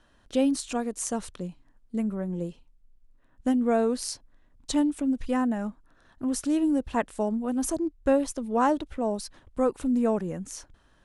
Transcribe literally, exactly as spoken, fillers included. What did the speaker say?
Jane struck it softly, lingeringly, then rose, turned from the piano, and was leaving the platform when a sudden burst of wild applause broke from the audience.